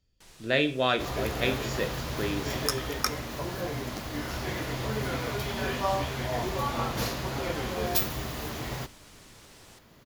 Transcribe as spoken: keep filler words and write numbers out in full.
Lay white by H six, please.